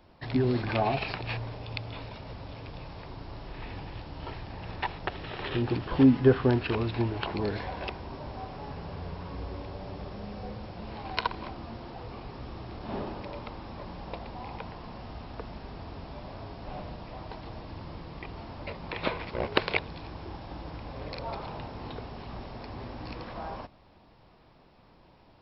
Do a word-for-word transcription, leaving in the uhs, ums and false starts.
steel exhaust. And complete differential has been restored.